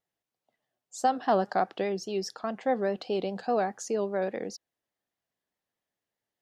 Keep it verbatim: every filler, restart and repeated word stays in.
Some helicopters use contra-rotating coaxial rotors.